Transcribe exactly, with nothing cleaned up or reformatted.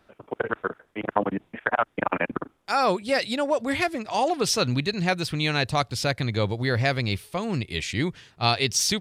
It's a pleasure for being on with you. Thanks for having me on, Andrew. Oh, yeah. You know what? We're having, all of a sudden, we didn't have this when you and I talked a second ago, but we are having a phone issue. Uh, it's super